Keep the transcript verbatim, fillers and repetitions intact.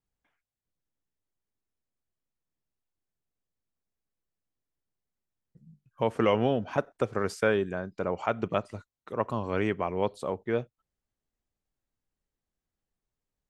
هو في العموم حتى في الرسائل، يعني انت لو حد بعت لك رقم غريب على الواتس او كده،